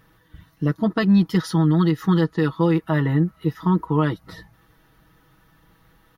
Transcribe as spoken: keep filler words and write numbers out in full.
La compagnie tire son nom des fondateurs Roy Allen et Frank Wright.